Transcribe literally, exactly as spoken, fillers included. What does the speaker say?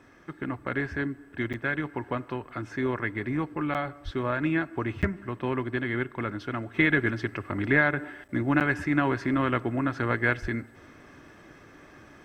que nos parecen prioritarios por cuanto han sido requeridos por la ciudadanía, por ejemplo, todo lo que tiene que ver con la atención a mujeres, violencia intrafamiliar. Ninguna vecina o vecino de la comuna se va a quedar sin